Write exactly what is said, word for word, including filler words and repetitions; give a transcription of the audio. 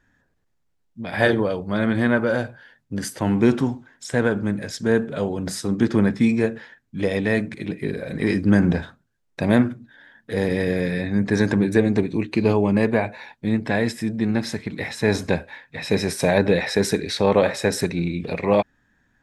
بقى حلو أوي. ما أنا من هنا بقى نستنبطه سبب من أسباب، أو نستنبطه نتيجة لعلاج ال- يعني الإدمان ده. تمام. آه إن أنت زي أنت زي ما أنت بتقول كده، هو نابع من إن أنت عايز تدي لنفسك الإحساس ده، إحساس السعادة، إحساس الإثارة، إحساس ال- الراحة.